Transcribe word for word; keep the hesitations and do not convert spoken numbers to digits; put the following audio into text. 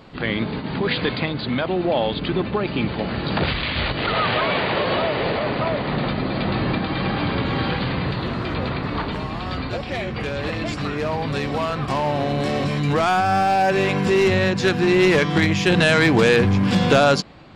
Pain pushed the tank's metal walls to the breaking point. Is the only one home, riding the edge of the accretionary wedge. Does